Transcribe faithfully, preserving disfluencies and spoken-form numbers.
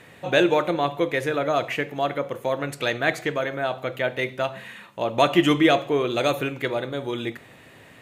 Bell bottom आपको कैसे लगा? अक्षय कुमार का परफॉर्मेंस, क्लाइमैक्स के बारे में आपका क्या टेक था, और बाकी जो भी आपको लगा फिल्म के बारे में वो लिख